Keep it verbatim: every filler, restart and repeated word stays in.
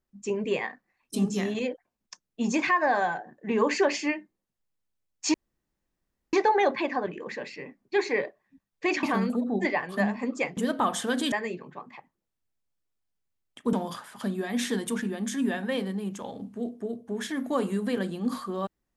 景点，景点以及以及它的旅游设施，其实其实都没有配套的旅游设施，就是非常自然的、很简单，觉得保持了这样的一种状态。我懂，很原始的，就是原汁原味的那种，不不不是过于为了迎合